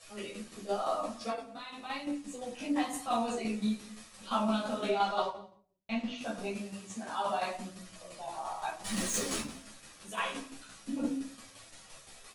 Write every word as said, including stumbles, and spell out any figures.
Oder mein, mein so Kindheitstraum ist irgendwie ein paar Monate oder Jahre Mensch verbringen, nichts mehr arbeiten oder einfach ein bisschen sein.